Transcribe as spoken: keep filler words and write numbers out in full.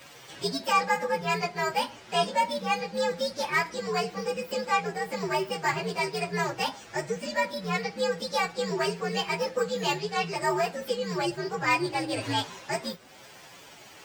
लेकिन चार बातों का ध्यान रखना होता है। पहली बात ये ध्यान रखनी होती है कि आपके मोबाइल फोन का जो सिम कार्ड होता है उसे मोबाइल से बाहर निकाल के रखना होता है। और दूसरी बात ये ध्यान रखनी होती है कि आपके मोबाइल फोन में अगर कोई भी मेमोरी कार्ड लगा हुआ है तो उसे भी मोबाइल फोन को बाहर निकाल के रखना है। और